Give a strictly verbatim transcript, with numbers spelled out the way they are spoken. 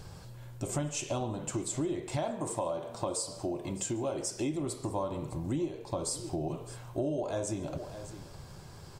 The French element to its rear can provide close support in two ways, either as providing rear close support or as in a